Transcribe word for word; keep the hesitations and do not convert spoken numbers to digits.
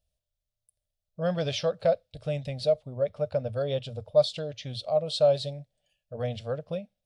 Remember the shortcut to clean things up. We right-click on the very edge of the cluster, choose Auto Sizing, Arrange Vertically.